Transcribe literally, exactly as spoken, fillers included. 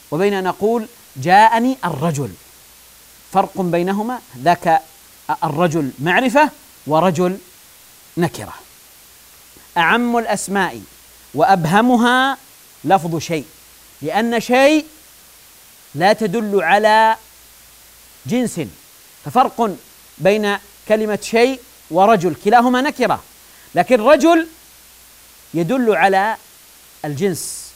وبين أن أقول جاءني الرجل، فرق بينهما، ذاك الرجل معرفة ورجل نكرة. أعم الأسماء وأبهمها لفظ شيء، لأن شيء لا تدل على جنس، ففرق بين كلمة شيء ورجل، كلاهما نكرة، لكن رجل يدل على الجنس